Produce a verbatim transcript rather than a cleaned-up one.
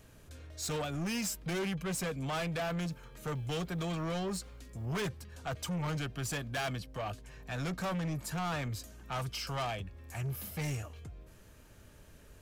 So at least thirty percent mind damage for both of those rolls with a two hundred percent damage proc. And look how many times I've tried and failed.